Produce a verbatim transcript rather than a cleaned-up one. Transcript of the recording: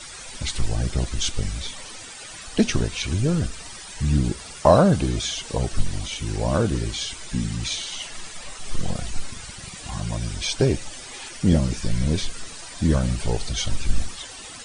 as the wide open space that you actually are. You are this openness, you are this peace or harmonious state. The only thing is, we are involved in something else.